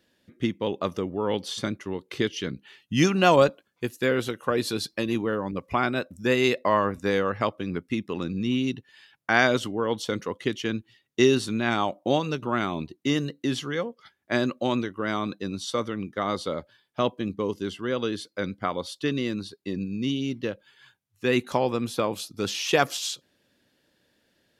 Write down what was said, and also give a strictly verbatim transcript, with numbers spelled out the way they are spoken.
people of the world's central kitchen. You know it. If there's a crisis anywhere on the planet, they are there helping the people in need, as World Central Kitchen is now on the ground in Israel and on the ground in southern Gaza, helping both Israelis and Palestinians in need. They call themselves the chefs